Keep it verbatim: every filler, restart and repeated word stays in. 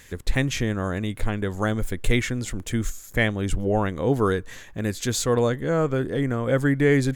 of tension or any kind of ramifications from two families warring over it, and it's just sort of like, oh, the you know every day's a